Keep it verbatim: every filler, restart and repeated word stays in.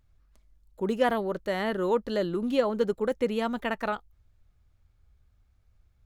குடிகாரன் ஒருத்தன் ரோட்டுல லுங்கி அவுந்தது கூட தெரியாம கிடக்குறான்.